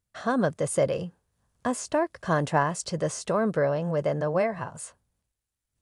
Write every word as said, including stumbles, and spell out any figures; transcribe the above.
hum of the city, a stark contrast to the storm brewing within the warehouse.